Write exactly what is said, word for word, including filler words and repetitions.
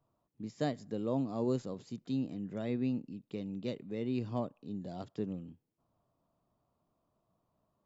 besides the long hours of sitting and driving it can get very hot in the afternoon